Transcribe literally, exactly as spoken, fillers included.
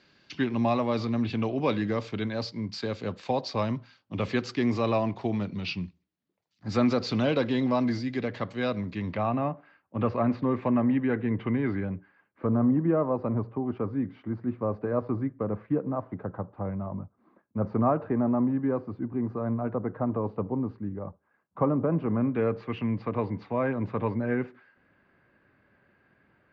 spielt normalerweise nämlich in der Oberliga für den ersten CFR Pforzheim und darf jetzt gegen Salah und Co. mitmischen. Sensationell dagegen waren die Siege der Kapverden gegen Ghana und das eins null von Namibia gegen Tunesien. Für Namibia war es ein historischer Sieg. Schließlich war es der erste Sieg bei der vierten Afrika-Cup-Teilnahme. Nationaltrainer Namibias ist übrigens ein alter Bekannter aus der Bundesliga. Colin Benjamin, der zwischen zweitausendzwei und zweitausendelf